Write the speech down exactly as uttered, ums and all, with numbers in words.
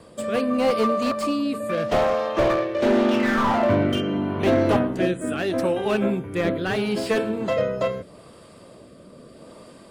Springe in die Tiefe. Mit Doppelsalto und dergleichen.